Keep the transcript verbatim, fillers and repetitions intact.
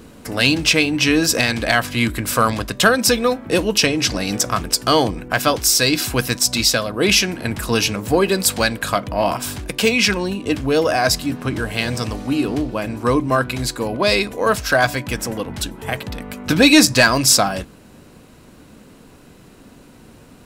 lane changes, and after you confirm with the turn signal, it will change lanes on its own. I felt safe with its deceleration and collision avoidance when cut off. Occasionally, it will ask you to put your hands on the wheel when road markings go away or if traffic gets a little too hectic. The biggest downside